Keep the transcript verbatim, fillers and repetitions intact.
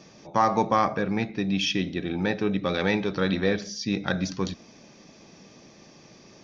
Pagopa permette di scegliere il metodo di pagamento tra i diversi a disposizione.